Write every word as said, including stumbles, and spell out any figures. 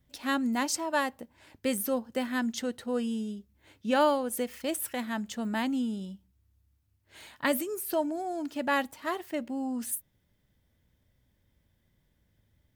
کم نشود به زهد همچو تویی، یا ز فسق همچو منی. از این سموم که بر طرف بوست